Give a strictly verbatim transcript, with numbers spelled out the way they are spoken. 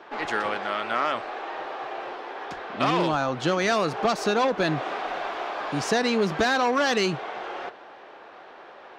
Get your own no, no. Meanwhile, oh. Joey Ellis busted open. He said he was battle ready.